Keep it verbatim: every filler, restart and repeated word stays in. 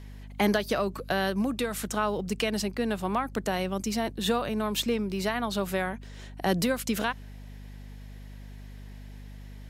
En dat je ook uh, moet durven vertrouwen op de kennis en kunde van marktpartijen. Want die zijn zo enorm slim, die zijn al zover. Uh, durf die vraag...